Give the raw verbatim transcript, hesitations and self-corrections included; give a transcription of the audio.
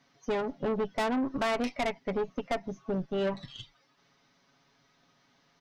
indicaron varias características distintivas.